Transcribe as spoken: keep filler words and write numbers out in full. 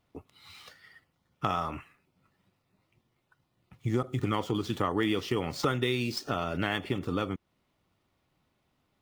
Um, you, you can also listen to our radio show on Sundays, uh, nine p.m. to eleven